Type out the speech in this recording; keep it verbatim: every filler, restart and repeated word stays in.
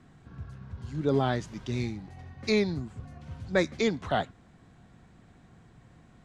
utilize the game in like in practice.